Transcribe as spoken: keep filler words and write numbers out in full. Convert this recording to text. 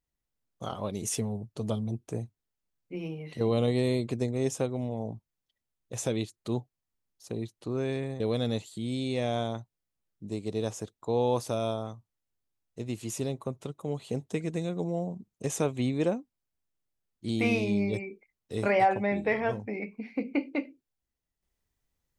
Ah, buenísimo, totalmente. Sí, Qué bueno sí. que, que tengáis esa como, esa virtud, esa virtud de, de buena energía, de querer hacer cosas. Es difícil encontrar como gente que tenga como esa vibra y es, Sí, es- es realmente es complicado. así.